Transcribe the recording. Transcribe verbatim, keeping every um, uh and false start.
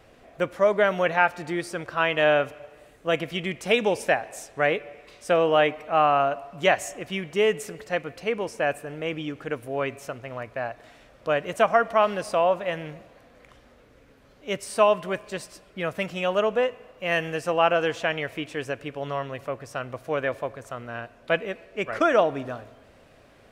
the program would have to do some kind of, like if you do table sets, right? So like, uh, yes, if you did some type of table sets, then maybe you could avoid something like that. But it's a hard problem to solve, and it's solved with just you know thinking a little bit, and there's a lot of other shinier features that people normally focus on before they'll focus on that. But it, it right. could all be done.